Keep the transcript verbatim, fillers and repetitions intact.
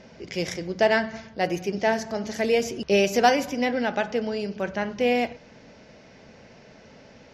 que ejecutarán las distintas concejalías. Eh, se va a destinar una parte muy importante